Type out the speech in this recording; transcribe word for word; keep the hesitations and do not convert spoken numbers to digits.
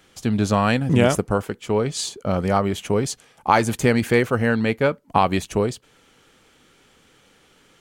Costume design, I think yeah. it's the perfect choice, uh, the obvious choice. Eyes of Tammy Faye for hair and makeup, obvious choice.